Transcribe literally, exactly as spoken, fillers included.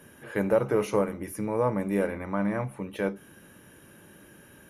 Jendarte osoaren bizimodua mendiaren emanean funtsezkoa da.